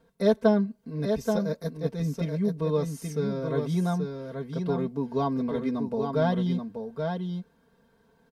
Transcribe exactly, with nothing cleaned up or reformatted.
Это, это, это, это интервью это, было это интервью с раввином, раввином, который был главным раввином Болгарии. Болгарии.